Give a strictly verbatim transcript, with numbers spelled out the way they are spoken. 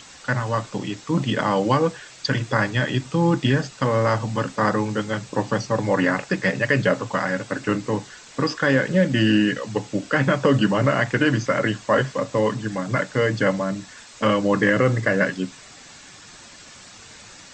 Karena waktu itu di awal ceritanya itu dia setelah bertarung dengan Profesor Moriarty kayaknya kan jatuh ke air terjun tuh. Terus kayaknya dibekukan atau gimana akhirnya bisa revive atau gimana ke zaman eh, modern kayak gitu.